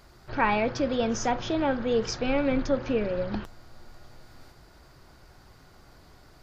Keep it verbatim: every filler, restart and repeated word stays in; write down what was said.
prior to the inception of the experimental period.